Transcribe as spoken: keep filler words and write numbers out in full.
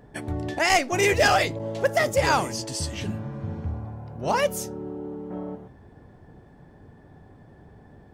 Hey, what are you doing? Put that down! His decision. What?